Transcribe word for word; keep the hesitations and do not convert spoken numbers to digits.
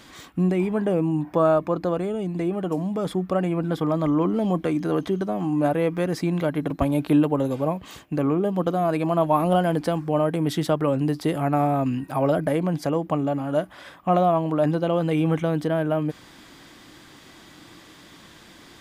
இந்த ஈவெண்ட்டை இப்போ பொறுத்தவரையும் இந்த ஈவெண்ட்டு ரொம்ப சூப்பரான ஈவெண்ட்னு சொல்லலாம். அந்த லொல்ல மூட்டை இதை வச்சுக்கிட்டு தான் நிறைய பேர் சீன் காட்டிகிட்டு இருப்பாங்க கில்ல போனதுக்கப்புறம். இந்த லொல்ல மூட்டை தான் அதிகமாக நான் வாங்கலாம்னு நினச்சேன். போன வாட்டி மிஸ்ட்ரி ஷாப்பில் வந்துச்சு, ஆனால் அவ்வளோதான் டைமண்ட் செலவு பண்ணலனால அவ்வளோதான் வாங்க முடியல. எந்த தடவை இந்த ஈவெண்ட்டில் வந்துச்சுன்னா எல்லாம்